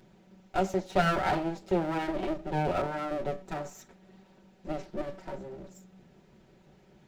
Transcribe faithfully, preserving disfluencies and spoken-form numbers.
As a child, I used to run and play around the tusk with my cousins.